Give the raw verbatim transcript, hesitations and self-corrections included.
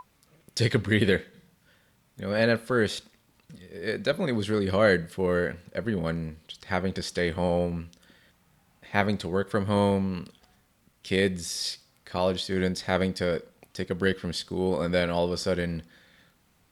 take a breather. You know, and at first, it definitely was really hard for everyone, just having to stay home, having to work from home, kids, college students having to take a break from school, and then all of a sudden